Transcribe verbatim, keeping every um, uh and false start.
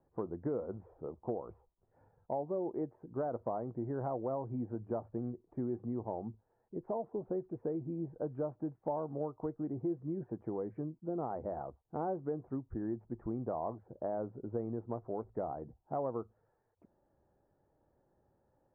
for the goods, of course. Although it's gratifying to hear how well he's adjusting to his new home, it's also safe to say he's adjusted far more quickly to his new situation than I have. I've been through periods between dogs, as Zane is my fourth guide. However,